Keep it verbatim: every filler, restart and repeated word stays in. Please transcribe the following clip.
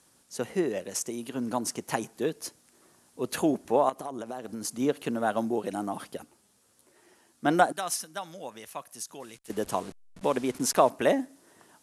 så høres det i grunn ganske teit ut å tro på at alle verdens dyr kunne være ombord i denne arken. Men da, da, da må vi faktisk gå litt i detalj, både vitenskapelig